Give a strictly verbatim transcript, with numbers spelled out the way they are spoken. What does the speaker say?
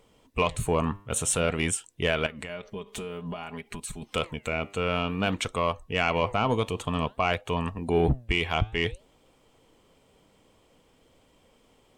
platform, ez a service jelleggel, ott bármit tudsz futtatni, tehát nem csak a Java támogatott, hanem a Python, Go, pé há pé.